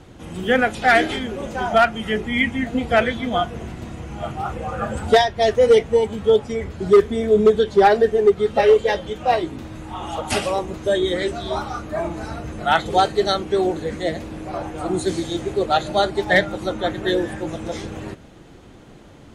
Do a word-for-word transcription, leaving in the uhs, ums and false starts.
मुझे लगता है कि इस बार बीजेपी ही सीट निकालेगी वहाँ पे। क्या कैसे देखते हैं कि जो सीट बीजेपी उन्नीस सौ छियानवे से नहीं जीत पाई, क्या जीत पाएगी? सबसे बड़ा मुद्दा ये है कि हम राष्ट्रवाद के नाम पे वोट देते हैं शुरू से बीजेपी को। राष्ट्रवाद के तहत मतलब क्या कहते हैं उसको, मतलब